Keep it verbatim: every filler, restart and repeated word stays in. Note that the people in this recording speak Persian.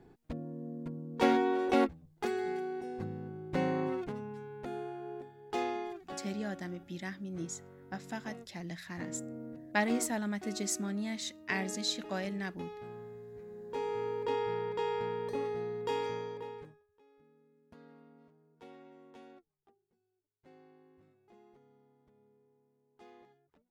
تری آدم بیرحمی نیست و فقط کله خر است. برای سلامت جسمانیش ارزشی قائل نبود.